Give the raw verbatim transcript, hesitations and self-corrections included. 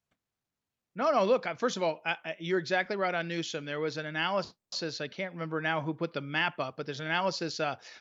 No, no. Look, first of all, I, you're exactly right on Newsom. There was an analysis. I can't remember now who put the map up, but there's an analysis. Uh,